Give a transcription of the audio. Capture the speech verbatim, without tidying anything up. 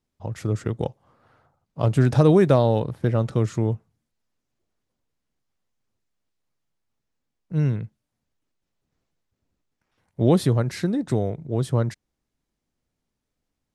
好吃的水果啊，就是它的味道非常特殊。嗯，我喜欢吃那种，我喜欢吃